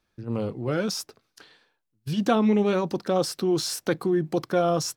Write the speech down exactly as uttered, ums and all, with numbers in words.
Můžeme uvést. Vítám u nového podcastu Stackuj podcast.